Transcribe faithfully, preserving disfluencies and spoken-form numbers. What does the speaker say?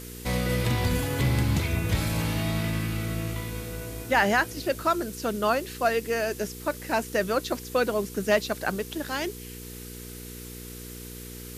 Ja, herzlich willkommen zur neuen Folge des Podcasts der Wirtschaftsförderungsgesellschaft am Mittelrhein.